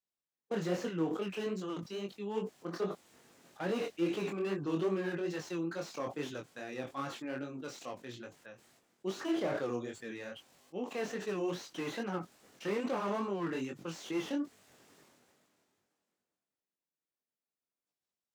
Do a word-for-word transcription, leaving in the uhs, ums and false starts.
पर जैसे local trains होती हैं कि वो मतलब अरे एक एक मिनट दो दो मिनट में जैसे उनका स्टॉपेज लगता है या पाँच मिनट में उनका स्टॉपेज लगता है। उसका क्या करोगे फिर यार? वो कैसे फिर वो स्टेशन ह ट्रेन तो हवा में उड़ रही है पर स्टेशन?